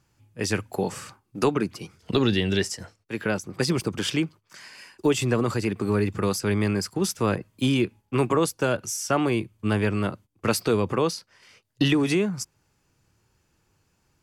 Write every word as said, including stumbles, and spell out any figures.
Озерков. Добрый день. Добрый день, здрасте. Прекрасно. Спасибо, что пришли. Очень давно хотели поговорить про современное искусство. И, ну, просто самый, наверное, простой вопрос. Люди